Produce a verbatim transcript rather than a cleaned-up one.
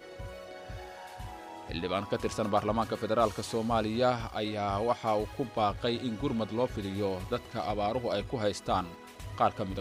xildhibaan ka tirsan baarlamaanka federaalka Soomaaliya ayaa waxa uu ku baaqay in gurmad loo fidiyo dadka abaaruhu ay ku haystaan qaar ka mid